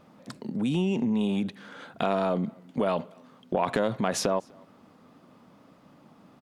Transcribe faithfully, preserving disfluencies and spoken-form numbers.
We need, um, well, Waka, myself,